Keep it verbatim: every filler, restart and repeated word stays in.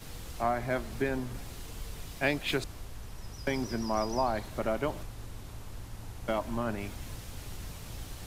I have been anxious things in my life, but I don't about money.